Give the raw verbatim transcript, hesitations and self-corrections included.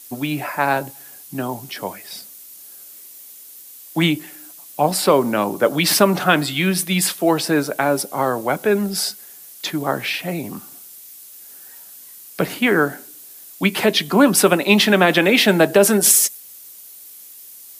We had no choice. We also know that we sometimes use these forces as our weapons to our shame. But here, we catch a glimpse of an ancient imagination that doesn't see